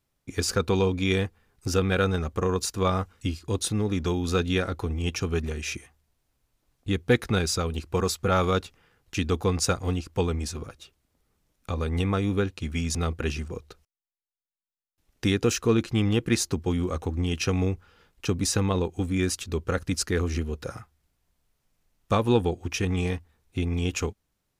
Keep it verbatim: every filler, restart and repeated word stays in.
eschatológie, zamerané na proroctvá, ich odsunuli do úzadia ako niečo vedľajšie. Je pekné sa o nich porozprávať, či dokonca o nich polemizovať, ale nemajú veľký význam pre život. Tieto školy k ním nepristupujú ako k niečomu, čo by sa malo uviesť do praktického života. Pavlovo učenie je niečo